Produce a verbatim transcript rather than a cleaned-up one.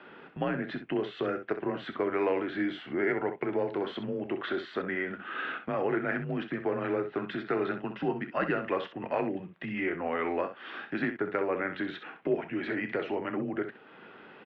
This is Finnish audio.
Mainitsit tuossa, että pronssikaudella oli siis, Eurooppa oli valtavassa muutoksessa, niin mä olin näihin muistiinpanoihin laittanut siis tällaisen kuin Suomi ajanlaskun alun tienoilla. Ja sitten tällainen siis Pohjois- ja Itä-Suomen uudet